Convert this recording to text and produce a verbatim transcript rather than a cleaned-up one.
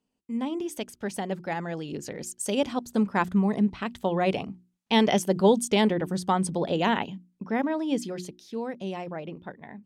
ninety-six percent of Grammarly users say it helps them craft more impactful writing. And as the gold standard of responsible A I, Grammarly is your secure A I writing partner.